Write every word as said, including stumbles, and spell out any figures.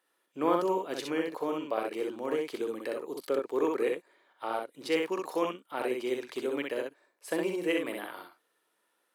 ᱱᱚᱣᱟ ᱫᱚ ᱟᱡᱢᱮᱨ ᱠᱷᱚᱱ ᱵᱟᱨᱜᱮᱞ ᱢᱚᱬᱮ ᱠᱤᱞᱳᱢᱤᱴᱟᱨ ᱩᱛᱛᱚᱨ ᱯᱩᱨᱩᱵ ᱨᱮ ᱟᱨ ᱡᱚᱭᱯᱩᱨ ᱠᱷᱚᱱ ᱟᱨᱮᱜᱮᱞ ᱠᱤᱞᱳᱢᱤᱴᱟᱨ ᱥᱟᱹᱜᱤᱧ ᱨᱮ ᱢᱮᱱᱟᱜᱼᱟ ᱾